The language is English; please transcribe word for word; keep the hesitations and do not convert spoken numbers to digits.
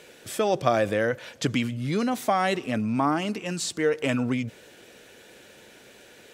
Philippi there, to be unified in mind and spirit and re-